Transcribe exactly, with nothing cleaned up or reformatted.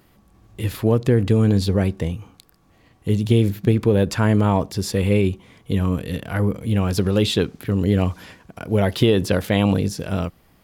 if what they're doing is the right thing. It gave people that time out to say, hey, you know, our, you know, as a relationship from, you know, with our kids, our families, uh,